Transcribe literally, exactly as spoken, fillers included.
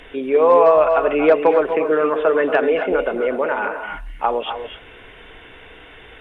Y yo abriría un poco el círculo no solamente a mí, sino también, bueno, a, a vosotros.